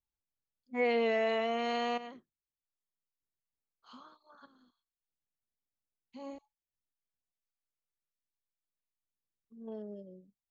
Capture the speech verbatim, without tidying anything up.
へえ。はあ。へえ。うん。